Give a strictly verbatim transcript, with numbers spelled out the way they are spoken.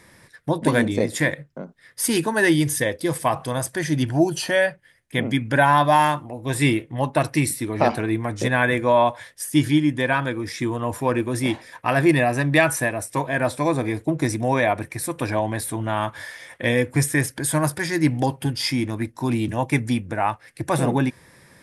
Molto Degli carini, insetti. cioè, Eh. sì, come degli insetti. Io ho fatto una specie di pulce che Mm. vibrava mo- così, molto artistico, cioè te lo Ah, devi sì. immaginare con sti fili di rame che uscivano fuori così. Alla fine la sembianza era sto, era sto coso che comunque si muoveva perché sotto ci avevo messo una, eh, queste, spe- sono una specie di bottoncino piccolino che vibra, che poi sono Mm. quelli